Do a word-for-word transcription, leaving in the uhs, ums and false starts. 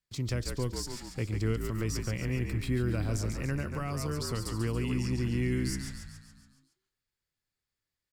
teaching textbooks. They can do it from basically any computer that has an internet browser, so it's really easy to use.